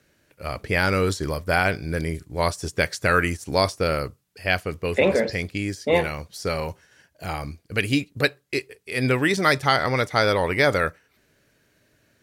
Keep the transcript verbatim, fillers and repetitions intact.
uh, pianos. He loved that. And then he lost his dexterity. He's lost a half of both Fingers. of his pinkies, yeah. you know, so, um, but he, but, it, and the reason I tie, I want to tie that all together,